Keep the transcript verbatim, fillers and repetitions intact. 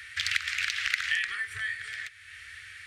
Hey, my friends.